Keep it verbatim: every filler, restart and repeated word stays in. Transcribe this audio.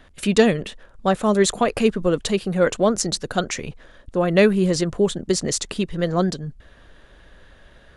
If you don't, my father is quite capable of taking her at once into the country, though I know he has important business to keep him in London."